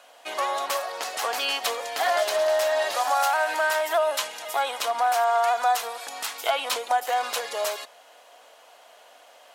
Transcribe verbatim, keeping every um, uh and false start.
Come around my nose, when you come around my nose, yeah, you make my temperature.